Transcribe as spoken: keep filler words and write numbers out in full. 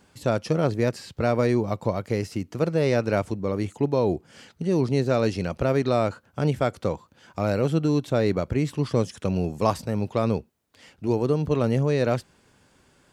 sa čoraz viac správajú ako akési tvrdé jadrá futbalových klubov, kde už nezáleží na pravidlách ani faktoch, ale rozhodujúca je iba príslušnosť k tomu vlastnému klanu. Dôvodom podľa neho je rast